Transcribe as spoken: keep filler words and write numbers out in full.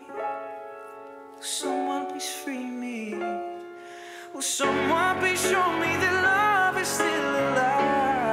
Someone please free me. Will someone please show me that love is still alive?